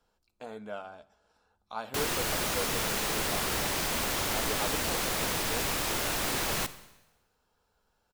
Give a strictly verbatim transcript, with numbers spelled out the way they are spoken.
And uh, I heard that